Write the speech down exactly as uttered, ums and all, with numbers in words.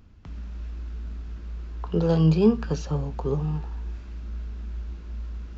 блондинка за углом